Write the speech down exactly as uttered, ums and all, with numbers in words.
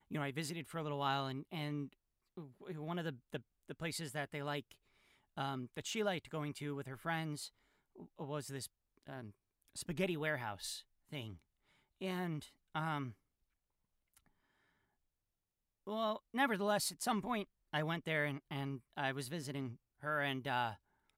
you know, I visited for a little while, and, and one of the, the, the places that they like, um, that she liked going to with her friends was this um, spaghetti warehouse thing. And, um, well, nevertheless, at some point I went there and, and I was visiting her, and uh,